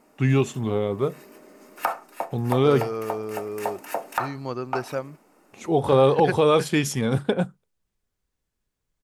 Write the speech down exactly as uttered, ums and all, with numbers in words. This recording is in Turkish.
Duyuyorsun herhalde. Onları Ee, duymadım desem. o kadar o kadar şeysin yani.